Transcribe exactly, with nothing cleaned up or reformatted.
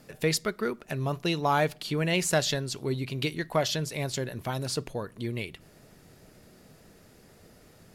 Facebook group and monthly live Q and A sessions where you can get your questions answered and find the support you need.